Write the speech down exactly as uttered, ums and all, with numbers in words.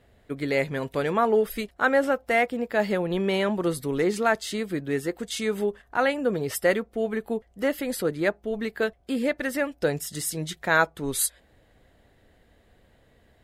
O Guilherme Antônio Maluf, a mesa técnica reúne membros do Legislativo e do Executivo, além do Ministério Público, Defensoria Pública e representantes de sindicatos.